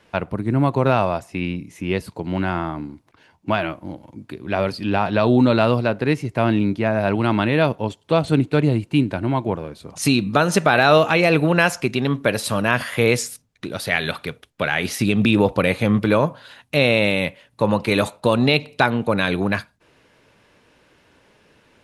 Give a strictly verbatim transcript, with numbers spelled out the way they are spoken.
Claro, porque no me acordaba si, si es como una... Bueno, que la, vers- la, la uno, la dos, la tres, y estaban linkeadas de alguna manera, o todas son historias distintas, no me acuerdo de eso. Sí, van separados. Hay algunas que tienen personajes, o sea, los que por ahí siguen vivos, por ejemplo, eh, como que los conectan con algunas